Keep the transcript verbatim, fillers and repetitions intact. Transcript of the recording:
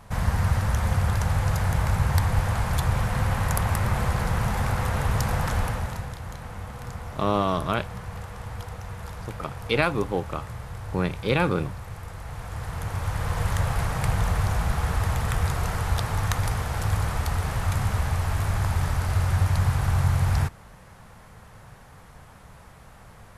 ああ、あれそっか、選ぶ方か。ごめん、選ぶの。